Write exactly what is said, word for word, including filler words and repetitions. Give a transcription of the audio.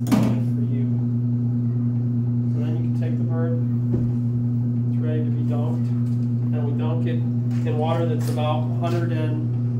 for you. So then you can take the bird. It's ready to be dunked. And we dunk it in water that's about one hundred